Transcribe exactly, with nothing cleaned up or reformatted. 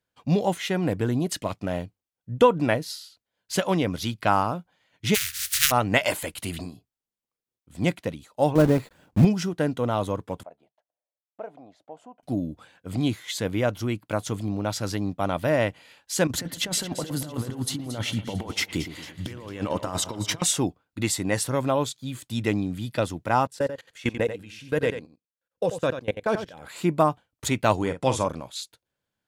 mu ovšem nebyly nic platné. Dodnes se o něm říká, že je neefektivní. V některých ohledech můžu tento názor potvrdit. První z posudků, v nichž se vyjadřuji k pracovnímu nasazení pana V., jsem před časem odevzdal vedoucímu naší pobočky. Bylo jen otázkou času, kdy si nesrovnalostí v týdenním výkazu práce všimne nejvyšší vedení. Ostatně každá chyba přitahuje pozornost.